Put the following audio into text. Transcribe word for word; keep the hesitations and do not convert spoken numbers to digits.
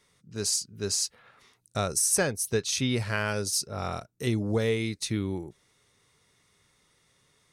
this this uh, sense that she has uh, a way to